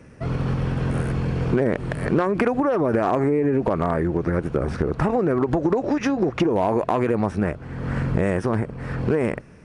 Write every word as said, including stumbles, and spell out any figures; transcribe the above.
ね、何キロぐらいまで上げれるかないうことをやってたんですけど、多分ね、僕ろくじゅうごキロは上げれますね。えー、その辺、ね、